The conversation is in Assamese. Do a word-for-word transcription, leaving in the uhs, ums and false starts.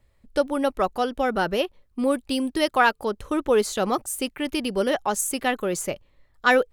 গুৰুত্বপূৰ্ণ প্ৰকল্পৰ বাবে মোৰ টীমটোৱে কৰা কঠোৰ পৰিশ্ৰমক স্বীকৃতি দিবলৈ অস্বীকাৰ কৰিছে আৰু